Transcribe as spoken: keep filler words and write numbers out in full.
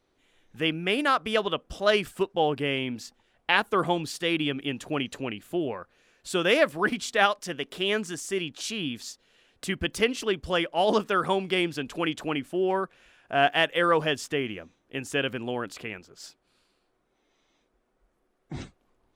they may not be able to play football games at their home stadium in twenty twenty-four. So they have reached out to the Kansas City Chiefs to potentially play all of their home games in twenty twenty-four uh, at Arrowhead Stadium instead of in Lawrence, Kansas.